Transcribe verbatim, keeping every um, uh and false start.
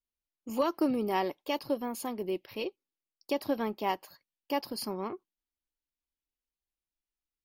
Voie Communale quatre-vingt-cinq des Prés, quatre-vingt-quatre, quatre cent vingt